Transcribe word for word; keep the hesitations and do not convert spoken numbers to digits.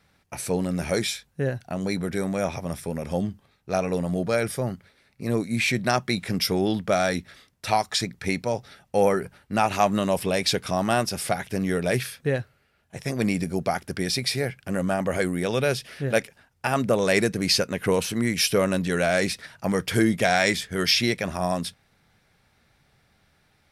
a phone in the house, yeah, and we were doing well having a phone at home, let alone a mobile phone. You know, you should not be controlled by toxic people or not having enough likes or comments affecting your life. Yeah. I think we need to go back to basics here and remember how real it is. Yeah. Like, I'm delighted to be sitting across from you, staring into your eyes, and we're two guys who are shaking hands.